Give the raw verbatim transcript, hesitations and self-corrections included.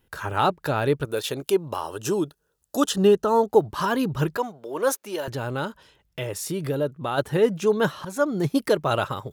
खराब कार्यप्रदर्शन के बावजूद कुछ नेताओं को भारी भरकम बोनस दिया जाना ऐसी गलत बात है जो मैं हज़म नहीं कर पा रहा हूँ।